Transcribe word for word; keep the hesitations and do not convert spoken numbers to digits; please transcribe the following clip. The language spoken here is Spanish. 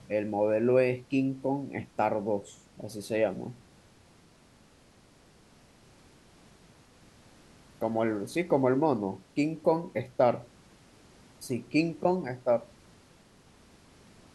El modelo es King Kong Star dos, así se llama. Como el, sí, como el mono. King Kong Star. Sí, King Kong Star.